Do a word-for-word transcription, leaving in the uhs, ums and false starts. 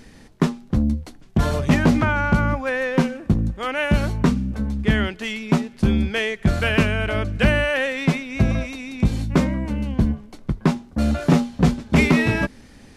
Oh, here's my way, honey, guaranteed to make a better day.